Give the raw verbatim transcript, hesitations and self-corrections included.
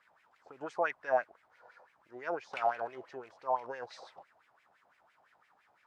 So just like that, the other side, I need to install this